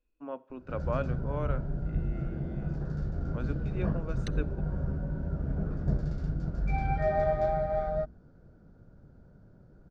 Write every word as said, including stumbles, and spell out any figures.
Uma para o trabalho agora e mas eu queria conversar depois.